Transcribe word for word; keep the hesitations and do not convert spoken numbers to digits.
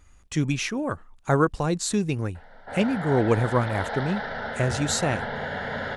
"To be sure," I replied soothingly. "Any girl would have run after me, as you say."